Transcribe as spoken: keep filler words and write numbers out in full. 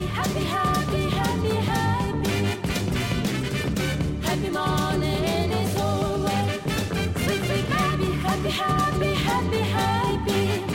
Happy, happy, happy, happy. Happy morning is over. Sweet, sweet baby. Happy, happy, happy, happy.